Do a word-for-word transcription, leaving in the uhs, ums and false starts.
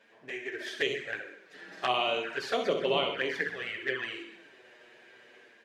negative statement. Uh, the Sons of Belial basically really